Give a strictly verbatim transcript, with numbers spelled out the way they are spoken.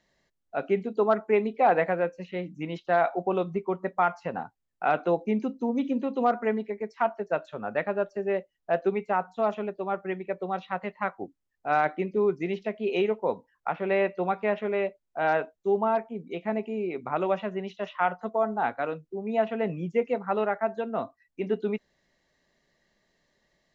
আহ, কিন্তু তোমার প্রেমিকা দেখা যাচ্ছে সেই জিনিসটা উপলব্ধি করতে পারছে না। আহ, তো কিন্তু তুমি কিন্তু তোমার প্রেমিকাকে ছাড়তে চাচ্ছ না, দেখা যাচ্ছে যে আহ, তুমি চাচ্ছ আসলে তোমার প্রেমিকা তোমার সাথে থাকুক। আহ, কিন্তু জিনিসটা কি এইরকম? আসলে তোমাকে আসলে আহ, তোমার কি এখানে কি ভালোবাসা জিনিসটা স্বার্থপর না? কারণ তুমি আসলে নিজেকে ভালো রাখার জন্য কিন্তু তুমি